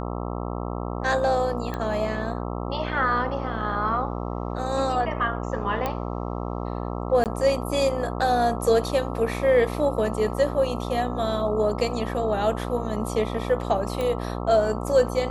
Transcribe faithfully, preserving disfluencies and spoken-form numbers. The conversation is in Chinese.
Hello， 你好呀。你好，你好，最近哦，在忙什么嘞？我最近呃，昨天不是复活节最后一天吗？我跟你说我要出门，其实是跑去呃做兼